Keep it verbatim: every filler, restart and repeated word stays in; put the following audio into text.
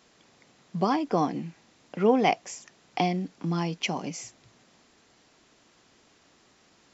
Baygon Rolex and My Choice